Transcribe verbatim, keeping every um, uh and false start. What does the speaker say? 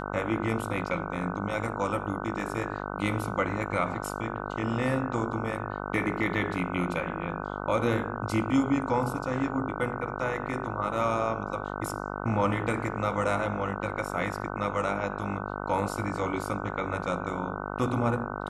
Heavy games नहीं चलते हैं। तुम्हें अगर कॉल ऑफ ड्यूटी जैसे गेम्स बढ़िया ग्राफिक्स पे खेलने हैं तो तुम्हें डेडिकेटेड जीपीयू चाहिए। और जीपीयू भी कौन सा चाहिए वो डिपेंड करता है कि तुम्हारा मतलब इस मॉनिटर कितना बड़ा है, मॉनिटर का साइज कितना बड़ा है, तुम कौन से रिजोल्यूशन पे करना चाहते हो। तो तुम्हारे